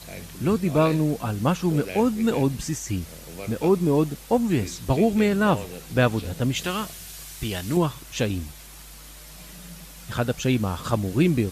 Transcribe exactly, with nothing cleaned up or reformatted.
לא דיברנו על משהו מאוד מאוד בסיסי, מאוד מאוד obvious, ברור מאליו, בעבודת המשטרה, פענוח פשעים. אחד הפשעים החמורים ביותר